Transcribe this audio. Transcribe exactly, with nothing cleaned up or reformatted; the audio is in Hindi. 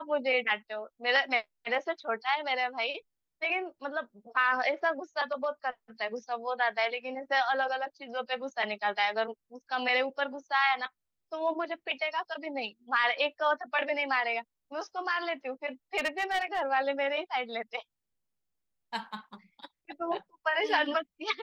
मुझे ही डांटो। मेरा मेरे से छोटा है मेरा भाई, लेकिन मतलब हाँ, ऐसा गुस्सा तो बहुत करता है, गुस्सा बहुत आता है, लेकिन ऐसे अलग अलग चीजों पे गुस्सा निकलता है। अगर उसका मेरे ऊपर गुस्सा आया ना, तो वो मुझे पीटेगा कभी नहीं, मार एक थप्पड़ भी नहीं मारेगा। मैं उसको मार लेती हूँ, फिर फिर भी मेरे घर वाले मेरे ही साइड लेते हैं कि तुम उसको परेशान मत किया